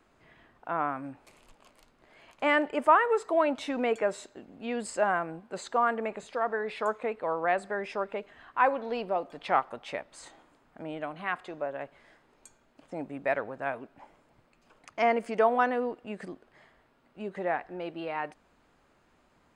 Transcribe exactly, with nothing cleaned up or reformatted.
Um, and if I was going to make a, use um, the scone to make a strawberry shortcake or a raspberry shortcake, I would leave out the chocolate chips. I mean, you don't have to, but I think it'd be better without. And if you don't want to, you could, you could uh, maybe add